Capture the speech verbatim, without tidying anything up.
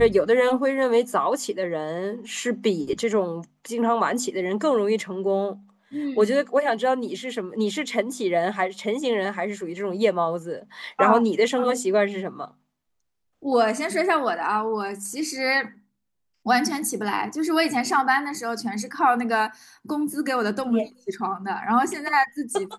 有的人会认为早起的人是比这种经常晚起的人更容易成功。嗯，我觉得我想知道你是什么，你是晨起人还是晨型人，还是属于这种夜猫子？然后你的生活习惯是什么？我先说一下我的啊，我其实完全起不来，就是我以前上班的时候全是靠那个工资给我的动力起床的，然后现在自己